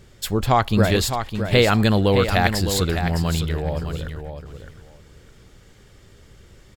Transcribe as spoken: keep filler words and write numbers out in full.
So we're talking right. just, we're talking, right. hey, I'm going to lower hey, taxes lower so there's more money so in your wallet or whatever.